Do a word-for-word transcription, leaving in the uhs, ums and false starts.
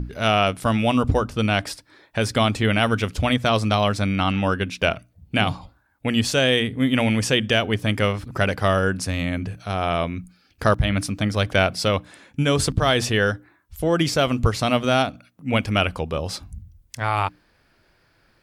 uh, from one report to the next, has gone to an average of twenty thousand dollars in non-mortgage debt. Now, wow. when you say, you know, when we say debt, we think of credit cards and um, car payments and things like that. So no surprise here, forty-seven percent of that went to medical bills. Ah.